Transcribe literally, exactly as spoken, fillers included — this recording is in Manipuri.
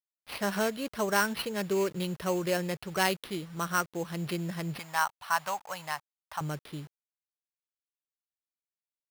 ꯁꯍꯔꯒꯤ ꯊꯧꯔꯥꯡꯁꯤꯡ ꯑꯗꯨ ꯅꯤꯡꯊꯧꯔꯦꯜꯅ ꯊꯨꯒꯥꯏꯈꯤ, ꯃꯍꯥꯛꯄꯨ ꯍꯟꯖꯤꯟ ꯍꯟꯖꯤꯟꯅ ꯐꯥꯗꯣꯛ ꯑꯣꯏꯅ ꯊꯃꯈꯤ꯫